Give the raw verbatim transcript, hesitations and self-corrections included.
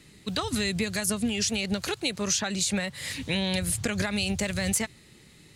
Budowy biogazowni już niejednokrotnie poruszaliśmy w programie Interwencja.